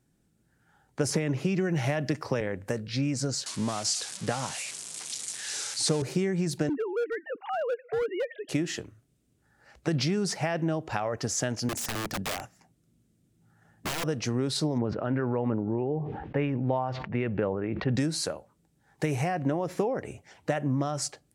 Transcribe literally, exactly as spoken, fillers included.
The Sanhedrin had declared that Jesus must die. So here he's been delivered to Pilate for the execution. The Jews had no power to sentence him to death. Now that Jerusalem was under Roman rule, they lost the ability to do so. They had no authority. That must